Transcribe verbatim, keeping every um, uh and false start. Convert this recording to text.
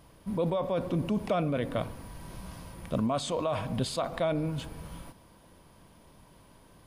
beberapa tuntutan mereka, termasuklah desakan